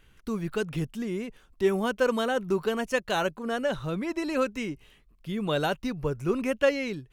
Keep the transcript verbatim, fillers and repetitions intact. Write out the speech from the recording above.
तू विकत घेतली तेव्हा तर मला दुकानाच्या कारकूनानं हमी दिली होती की मला ती बदलून घेता येईल.